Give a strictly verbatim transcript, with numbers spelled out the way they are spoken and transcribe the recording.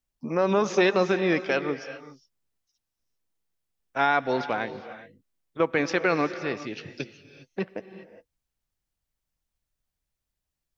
No, no sé, no sé ni de carros. Ah, Volkswagen. Lo pensé, pero no lo quise decir.